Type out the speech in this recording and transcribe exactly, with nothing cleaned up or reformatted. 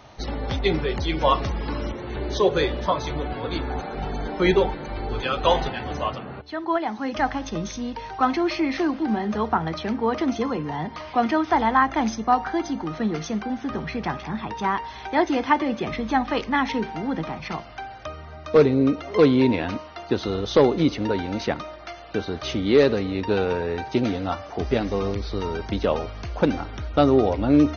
一定会激发社会创新的活力，推动国家高质量的发展。全国两会召开前夕，广州市税务部门走访了全国政协委员、广州赛莱拉干细胞科技股份有限公司董事长陈海佳，了解他对减税降费、纳税服务的感受。二零二一年就是受疫情的影响，就是企业的一个经营啊，普遍都是比较困难。但是我们